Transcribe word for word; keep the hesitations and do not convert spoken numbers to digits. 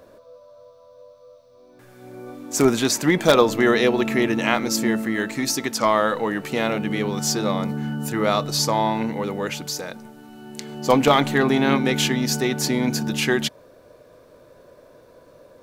So with just three pedals, we were able to create an atmosphere for your acoustic guitar or your piano to be able to sit on throughout the song or the worship set. So I'm John Carolino. Make sure you stay tuned to the church